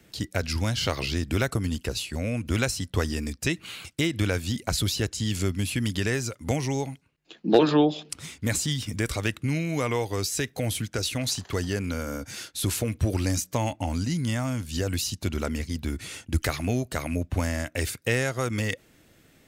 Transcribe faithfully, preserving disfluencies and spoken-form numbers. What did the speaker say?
qui est adjoint chargé de la communication, de la citoyenneté et de la vie associative. Monsieur Miguelez, bonjour. Bonjour. Merci d'être avec nous. Alors, ces consultations citoyennes euh, se font pour l'instant en ligne hein, via le site de la mairie de, de Carmaux, carmaux point f r, mais